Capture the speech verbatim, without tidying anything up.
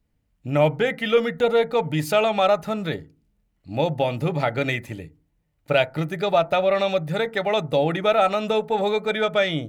ନବେ କିଲୋମିଟରର ଏକ ବିଶାଳ ମାରାଥନରେ ମୋ ବନ୍ଧୁ ଭାଗ ନେଇଥିଲେ, ପ୍ରାକୃତିକ ବାତାବରଣ ମଧ୍ୟରେ କେବଳ ଦୌଡ଼ିବାର ଆନନ୍ଦ ଉପଭୋଗ କରିବା ପାଇଁ।